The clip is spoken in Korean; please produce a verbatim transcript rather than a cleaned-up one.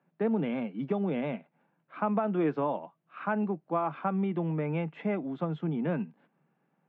때문에 이 경우에 한반도에서 한국과 한미동맹의 최우선 순위는